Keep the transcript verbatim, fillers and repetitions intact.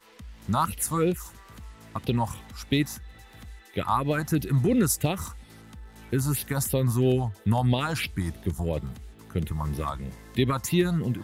Nach zwölf habt ihr noch spät gearbeitet. Im Bundestag ist es gestern so normal spät geworden, könnte man sagen. Debattieren und